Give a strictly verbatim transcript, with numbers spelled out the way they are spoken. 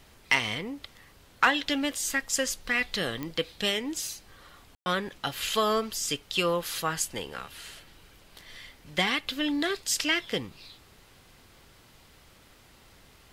and ultimate success pattern depends on a firm, secure fastening off that will not slacken.